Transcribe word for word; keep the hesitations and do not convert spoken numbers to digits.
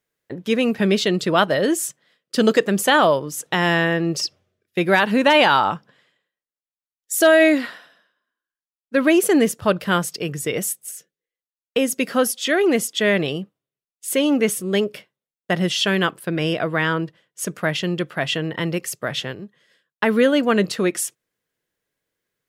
giving permission to others to look at themselves and figure out who they are. So the reason this podcast exists is because during this journey, seeing this link that has shown up for me around suppression, depression, and expression, I really wanted to explore